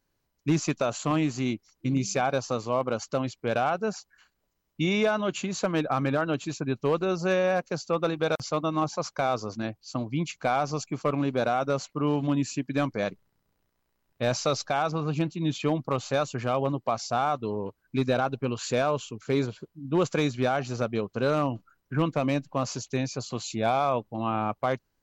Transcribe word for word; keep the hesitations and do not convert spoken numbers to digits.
licitações e iniciar essas obras tão esperadas. E a notícia, a melhor notícia de todas é a questão da liberação das nossas casas, né? São vinte casas que foram liberadas para o município de Ampere. Essas casas a gente iniciou um processo já o ano passado, liderado pelo Celso, fez duas, três viagens a Beltrão, juntamente com a assistência social, com a parte